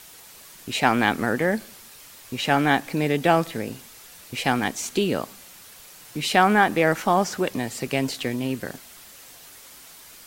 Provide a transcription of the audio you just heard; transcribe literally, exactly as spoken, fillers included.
You shall not murder. You shall not commit adultery. You shall not steal. You shall not bear false witness against your neighbor.